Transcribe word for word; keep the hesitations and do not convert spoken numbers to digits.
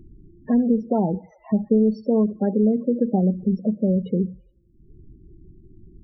and his wife have been restored by the local development authority.